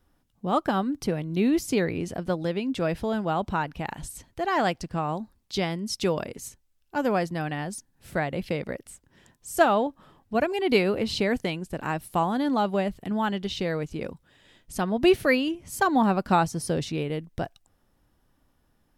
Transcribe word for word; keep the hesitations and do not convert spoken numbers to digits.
Welcome to a new series of the Living Joyful and Well podcast that I like to call Jen's Joys, otherwise known as Friday Favorites. So, what I'm going to do is share things that I've fallen in love with and wanted to share with you. Some will be free, some will have a cost associated, but